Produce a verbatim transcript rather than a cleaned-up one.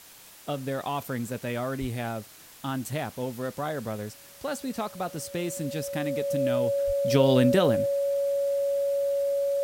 of their offerings that they already have on tap over at Breyer Brothers. Plus, we talk about the space and just kind of get to know Joel and Dylan.